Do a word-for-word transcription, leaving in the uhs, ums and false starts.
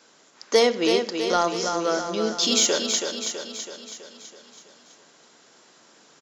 David loves the new T-shirt.